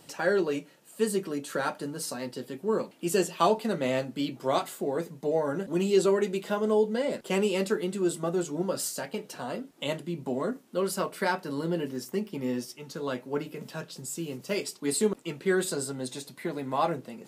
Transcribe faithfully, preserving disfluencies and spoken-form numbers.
entirely physically trapped in the scientific world. He says, how can a man be brought forth, born, when he has already become an old man? Can he enter into his mother's womb a second time and be born? Notice how trapped and limited his thinking is into like what he can touch and see and taste. We assume empiricism is just a purely modern thing.